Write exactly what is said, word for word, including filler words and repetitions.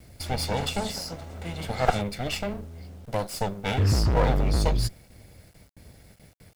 associations, to have the intuition that some base or even subs